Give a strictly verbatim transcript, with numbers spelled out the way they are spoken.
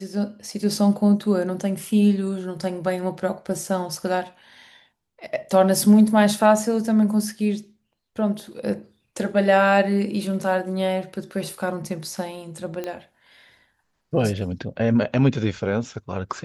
situa- situação como a tua, eu não tenho filhos, não tenho bem uma preocupação, se calhar eh, torna-se muito mais fácil eu também conseguir, pronto, eh, trabalhar e juntar dinheiro para depois ficar um tempo sem trabalhar. Não Pois, é sei. muito, é, é muita diferença, claro que